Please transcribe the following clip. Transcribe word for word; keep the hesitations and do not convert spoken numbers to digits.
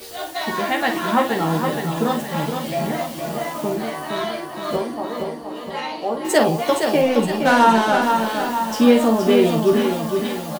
그때 할 말 다 하고 나오는 그런 스타일이거든요. 언제 어떻게 누가 뒤에서 내 얘기를